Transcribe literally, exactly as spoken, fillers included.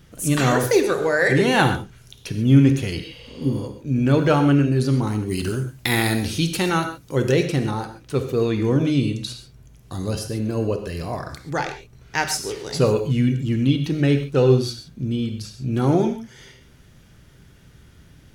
That's you know, our favorite word. Yeah. Communicate. No dominant is a mind reader, and he cannot or they cannot fulfill your needs unless they know what they are. Right. Absolutely. So you, you need to make those needs known.